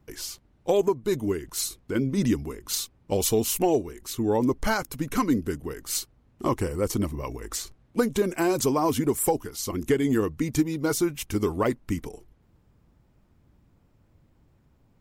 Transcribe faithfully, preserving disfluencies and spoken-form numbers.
All the big wigs, then medium wigs, also small wigs who are on the path to becoming big wigs. Okay, that's enough about wigs. LinkedIn Ads allows you to focus on getting your B two B message to the right people.